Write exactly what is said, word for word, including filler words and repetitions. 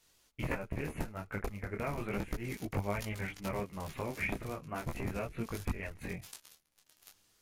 И, соответственно, как никогда возросли упования международного сообщества на активизацию конференции.